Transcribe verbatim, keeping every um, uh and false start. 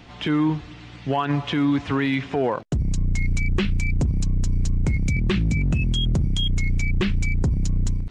two, one, two, three, four.